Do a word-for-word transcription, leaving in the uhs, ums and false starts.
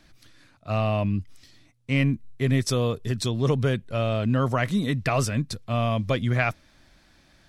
Um, and and it's a it's a little bit uh, nerve wracking. It doesn't, uh, but you have